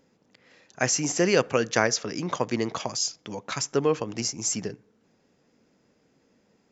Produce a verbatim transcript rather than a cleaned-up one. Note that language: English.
I sincerely apologise for the inconvenience caused to our customer from this incident